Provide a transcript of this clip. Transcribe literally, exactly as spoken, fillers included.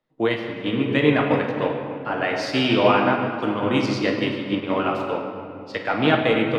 που έχει γίνει δεν είναι αποδεκτό, αλλά εσύ, Ιωάννα, γνωρίζεις γιατί έχει γίνει όλο αυτό. Σε καμία περίπτωση